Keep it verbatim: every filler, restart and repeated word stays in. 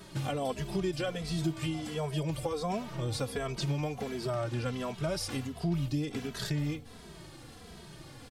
Alors du coup les jams existent depuis environ trois ans, euh, ça fait un petit moment qu'on les a déjà mis en place et du coup l'idée est de créer